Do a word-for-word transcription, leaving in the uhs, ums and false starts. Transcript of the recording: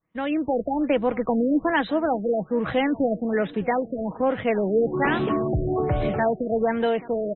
No importante, porque comienzan las obras de las urgencias en el Hospital San Jorge de Huesca. Se está desarrollando este